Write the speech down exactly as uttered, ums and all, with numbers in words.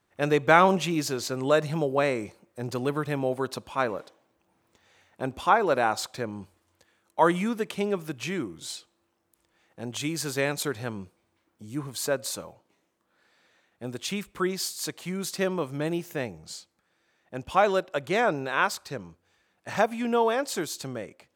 And they bound Jesus and led him away and delivered him over to Pilate. And Pilate asked him, "Are you the king of the Jews?" And Jesus answered him, "You have said so." And the chief priests accused him of many things. And Pilate again asked him, "Have you no answers to make?"